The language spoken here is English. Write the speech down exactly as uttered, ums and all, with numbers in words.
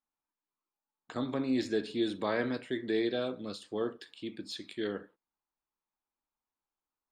Companies that use biometric data must work to keep it secure.